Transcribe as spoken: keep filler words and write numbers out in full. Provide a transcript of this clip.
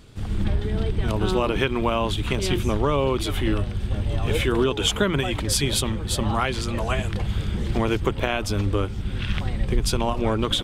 I really don't you know, there's a lot of hidden wells you can't yes. see from the roads. If you're if you're real discriminate, you can see some some rises in the land where they put pads in, but I think it's in a lot more nooks